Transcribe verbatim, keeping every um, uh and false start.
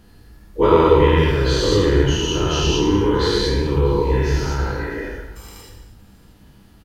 Cuando comienza la historia, en sus manos un único existente comienza a caer.